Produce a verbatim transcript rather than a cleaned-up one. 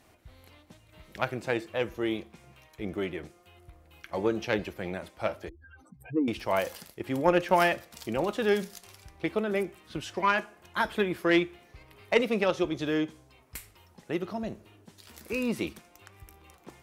I can taste every ingredient. I wouldn't change a thing, that's perfect. Please try it. If you want to try it, you know what to do. Click on the link, subscribe, absolutely free. Anything else you want me to do, leave a comment. Easy.